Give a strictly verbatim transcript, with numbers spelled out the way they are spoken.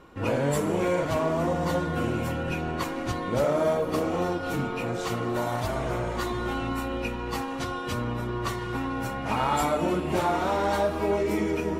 When we're hungry, love will keep us alive. I would die for you,